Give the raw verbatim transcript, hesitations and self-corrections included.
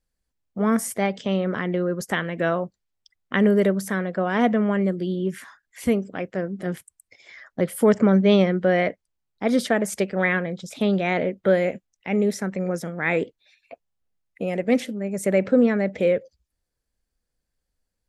once that came, I knew it was time to go. I knew that it was time to go. I had been wanting to leave, I think like the, the like fourth month in, but I just tried to stick around and just hang at it. But I knew something wasn't right. And eventually, like I said, they put me on that P I P.